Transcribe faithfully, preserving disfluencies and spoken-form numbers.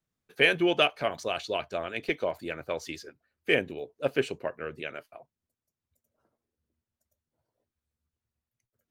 FanDuel.com slash locked on and kick off the N F L season. FanDuel, official partner of the N F L.